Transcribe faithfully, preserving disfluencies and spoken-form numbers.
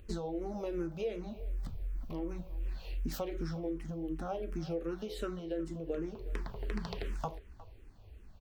On m'aime bien, hein. Ah oui. Il fallait que je monte une montagne, puis je redescendais dans une vallée.